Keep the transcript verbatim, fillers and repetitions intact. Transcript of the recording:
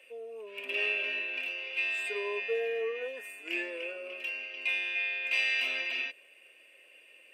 Strawberry field.